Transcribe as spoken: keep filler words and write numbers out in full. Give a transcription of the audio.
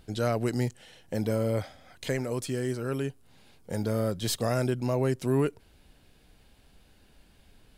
job with me, and uh, came to O T As early and uh, just grinded my way through it.